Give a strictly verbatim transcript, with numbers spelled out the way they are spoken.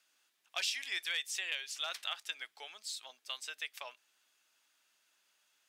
Als jullie het weten, serieus, laat het achter in de comments, want dan zit ik van...